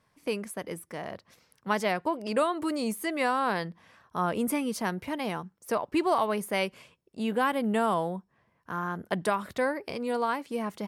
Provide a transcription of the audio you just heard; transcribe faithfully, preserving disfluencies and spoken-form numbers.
thinks that is good. 맞아요. 꼭 이런 분이 있으면 어, 인생이 참 편해요. So people always say, you gotta know um, a doctor in your life. You have to